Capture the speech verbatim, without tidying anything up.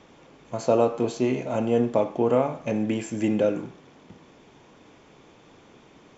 Masala Thosai Onion Pakora and Beef Vindaloo